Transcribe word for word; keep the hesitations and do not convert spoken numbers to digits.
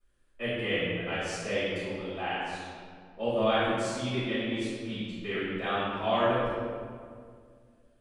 Again, I stay till the last, although I could see the enemy's feet bearing down hard upon me.